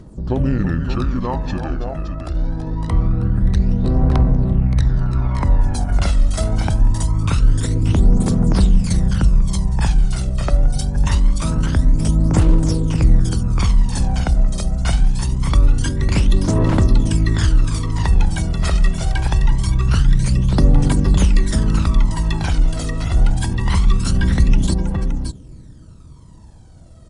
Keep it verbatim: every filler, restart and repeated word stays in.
Come in and check it out today.